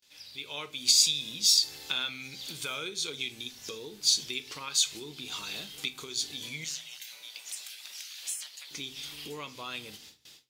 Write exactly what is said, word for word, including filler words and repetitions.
The R B Cs, um, those are unique builds. Their price will be higher because you or I'm buying a